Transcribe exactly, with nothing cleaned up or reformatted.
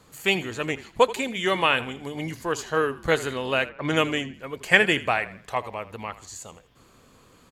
fingers. I mean, what came to your mind when, when you first heard President-elect, I mean, I mean, candidate Biden talk about a democracy summit?